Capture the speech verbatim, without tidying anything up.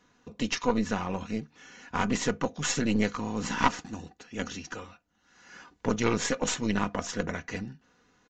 tyčkovy zálohy a aby se pokusili někoho zhafnout, jak říkal. Podělil se o svůj nápad s Lebrakem